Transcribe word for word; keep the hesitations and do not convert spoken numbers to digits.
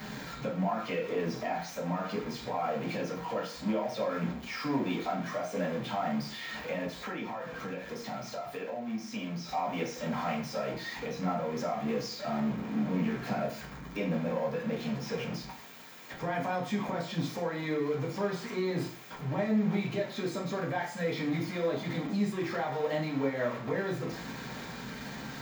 the market is X, the market is Y, because of course we also are in truly unprecedented times, and it's pretty hard to predict this kind of stuff. It only seems obvious in hindsight. It's not always obvious um, when you're kind of in the middle of it making decisions. Brian, final two questions for you. The first is, when we get to some sort of vaccination, you feel like you can easily travel anywhere. Where is the